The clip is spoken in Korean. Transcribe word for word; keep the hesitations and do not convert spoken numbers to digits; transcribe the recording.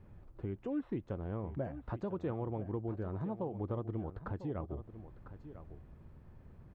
되게 쫄 수 있잖아요. 네. 다짜고짜 영어로 막 물어보는데 나는 하나도 못 알아들으면 어떡하지? 라고.